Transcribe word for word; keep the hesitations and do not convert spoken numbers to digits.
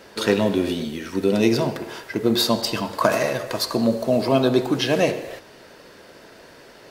Notre élan de vie, je vous donne un exemple. Je peux me sentir en colère parce que mon conjoint ne m'écoute jamais.